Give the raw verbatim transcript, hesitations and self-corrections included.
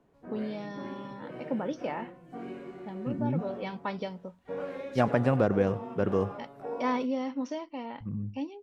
Punya eh kebalik ya. Dumbbell mm-hmm. barbell yang panjang tuh. Yang panjang barbell, barbell. Ya iya, maksudnya kayak hmm. kayaknya